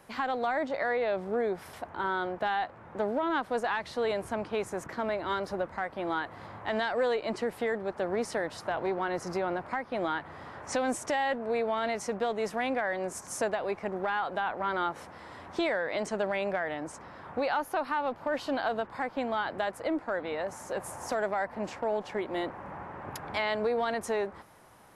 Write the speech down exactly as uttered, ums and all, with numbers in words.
It had a large area of roof um, that the runoff was actually in some cases coming onto the parking lot, and that really interfered with the research that we wanted to do on the parking lot. So instead we wanted to build these rain gardens so that we could route that runoff here into the rain gardens. We also have a portion of the parking lot that's impervious. It's sort of our control treatment, and we wanted to